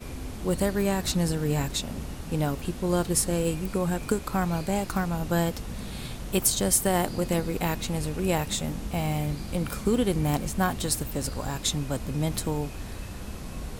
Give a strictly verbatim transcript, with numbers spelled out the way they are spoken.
with every action is a reaction. You know, people love to say you go have good karma, bad karma, but it's just that with every action is a reaction, and included in that is not just the physical action, but the mental